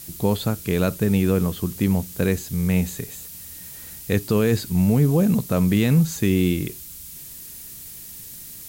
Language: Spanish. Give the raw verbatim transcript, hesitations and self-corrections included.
cosa que él ha tenido en los últimos tres meses. Esto es muy bueno también si